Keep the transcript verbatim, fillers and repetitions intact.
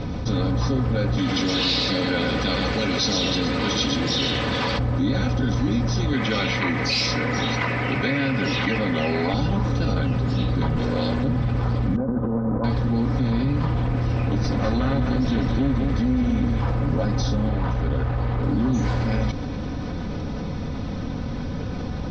I'm so glad you joined Countdown in the Top twenty Songs in History. The Afters lead singer Josh Holt says the band has given a lot of time to complete their album. Never going back to okay. It's allowed them to dig deep and write songs that are really catchy.